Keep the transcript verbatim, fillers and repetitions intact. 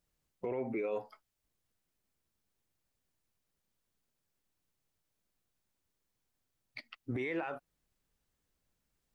أوروبي اه. بيلعب